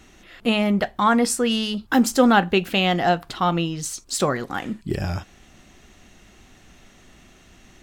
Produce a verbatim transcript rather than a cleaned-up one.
And honestly, I'm still not a big fan of Tommy's storyline. Yeah.